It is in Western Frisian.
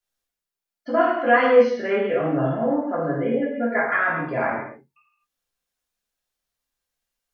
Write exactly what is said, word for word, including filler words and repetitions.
Twa frijers freegje om de hân fan de leaflike Abigail.